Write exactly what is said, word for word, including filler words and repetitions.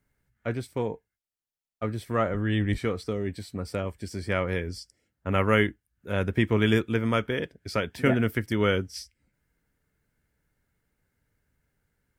I just thought I would just write a really, really short story just for myself, just to see how it is. And I wrote uh, The People Who li- Live in My Beard. It's like two hundred fifty yeah. words.